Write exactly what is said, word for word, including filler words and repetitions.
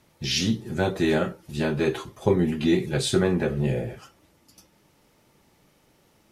J vingt et un vient d'être promulgué la semaine dernière.